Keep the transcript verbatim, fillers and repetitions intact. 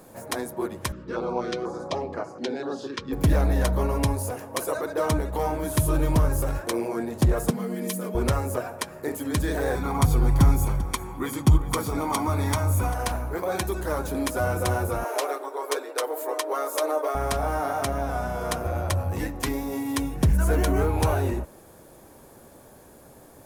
Nice body. Y'all know why you was anchor. Me never shit. You be on your corner monster. What's up and down the corner with Sonny Mansa. Don't want to hear some minister bonanza. Intimidate head, no matter my cancer. Raise a good question, no my money answer. Remember little cartoons, zazaza. All the go valley, double front, one son of a. Yeti, send me room, why?